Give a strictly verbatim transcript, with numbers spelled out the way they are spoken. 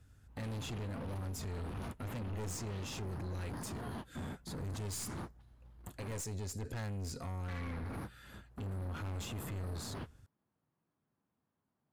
and then she didn't want to. I think this year she would like to. So it just, I guess it just depends on, you know, how she feels.